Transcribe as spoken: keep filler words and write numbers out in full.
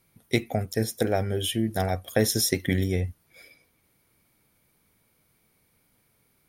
et conteste la mesure dans la presse séculière.